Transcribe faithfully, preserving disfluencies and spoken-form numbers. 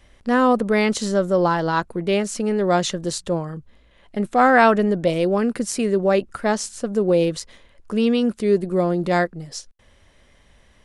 Now the branches of the lilac were dancing in the rush of the storm, and far out in the bay one could see the white crests of the waves gleaming through the growing darkness.